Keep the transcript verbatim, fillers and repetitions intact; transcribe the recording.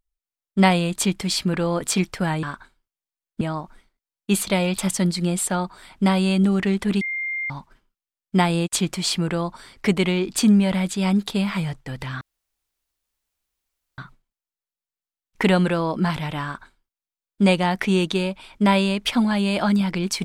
나의 질투심으로 질투하여 이스라엘 자손 중에서 나의 노를 돌이켜 나의 질투심으로 그들을 진멸하지 않게 하였도다. 그러므로 말하라. 내가 그에게 나의 평화의 언약을 주리라.